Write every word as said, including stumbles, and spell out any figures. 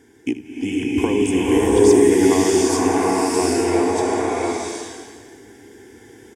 the pros and advantages of the cons.